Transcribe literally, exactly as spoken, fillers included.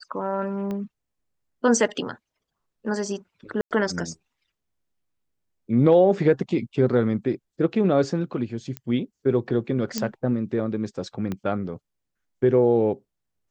con, con Séptima. No sé si lo Mm, conozcas. No, fíjate que, que realmente, creo que una vez en el colegio sí fui, pero creo que no Mm. exactamente a donde me estás comentando. Pero